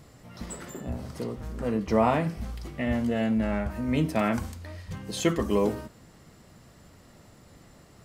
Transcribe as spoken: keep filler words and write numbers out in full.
uh, to let it dry. And then uh, in the meantime, the super glue